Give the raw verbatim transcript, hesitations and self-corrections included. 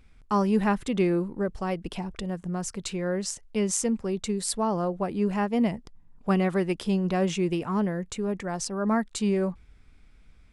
"All you have to do," replied the captain of the musketeers, "is simply to swallow what you have in it, whenever the king does you the honor to address a remark to you."